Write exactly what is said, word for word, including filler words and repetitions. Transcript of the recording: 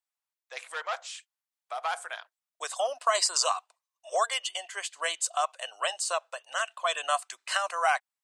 Thank you very much. Bye-bye for now. With home prices up, mortgage interest rates up, and rents up, but not quite enough to counteract